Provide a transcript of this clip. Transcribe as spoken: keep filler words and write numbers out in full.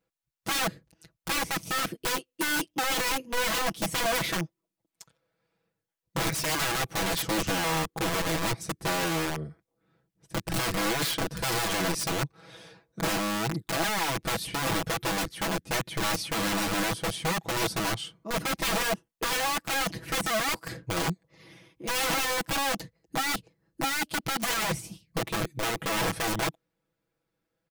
positifs et ignorer les gens qui sont méchants. Merci Léa pour l'échange qu'on va avoir. C'était, euh, c'était très riche, très réjouissant. Euh, comment on peut suivre un peu ton actualité? Tu es sur les réseaux sociaux? Comment ça marche? En fait, j'ai un compte Facebook. Oui. Et j'ai un compte Wikipédia aussi. Ok, donc euh, Facebook.